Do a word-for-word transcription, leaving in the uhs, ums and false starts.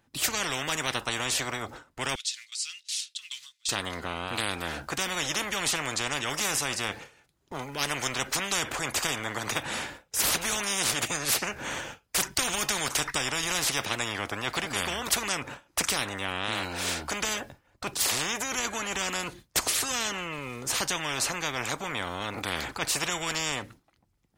휴가를 너무 많이 받았다 이런 식으로 몰아붙이는 것은 좀 너무한 것이 아닌가. 네네. 그 다음에 일 인 병실 문제는 여기에서 이제 많은 분들의 분노의 포인트가 있는 건데 사병이 일 인실 듣도 보도 못했다 이런 이런 식의 반응이거든요. 그리고 네. 이거 엄청난 특혜 아니냐. 음. 근데 또 지드래곤이라는 특수한 사정을 생각을 해보면 네. 그러니까 지드래곤이